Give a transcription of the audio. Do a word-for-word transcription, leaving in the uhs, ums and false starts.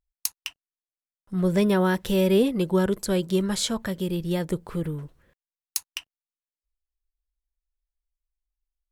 Mũthenya wa kerĩ nĩguo arutwo aingĩ macokagĩrĩria thukuru.